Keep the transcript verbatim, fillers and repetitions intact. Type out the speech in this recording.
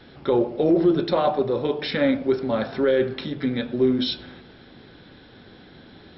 go over the top of the hook shank with my thread, keeping it loose.